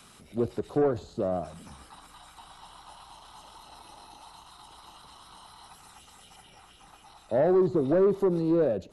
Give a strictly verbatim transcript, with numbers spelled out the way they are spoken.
with the coarse sod. Always away from the edge.